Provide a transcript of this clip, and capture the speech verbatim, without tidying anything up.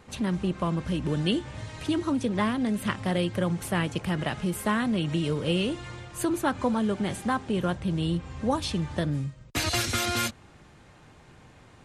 ឆ្នាំពីរពាន់ម្ភៃបួននេះខ្ញុំហុងចិន្តានិងសហការីក្រុមផ្សាយជាកាមេរ៉ាភាសានៃ វី អូ เอ សូមស្វាគមន៍អស់លោកអ្នកស្ដាប់ពីរដ្ឋធានី Washington